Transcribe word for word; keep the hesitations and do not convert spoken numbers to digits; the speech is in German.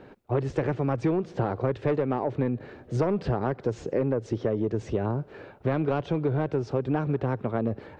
Heute ist der Reformationstag, heute fällt er mal auf einen Sonntag, das ändert sich ja jedes Jahr. Wir haben gerade schon gehört, dass es heute Nachmittag noch eine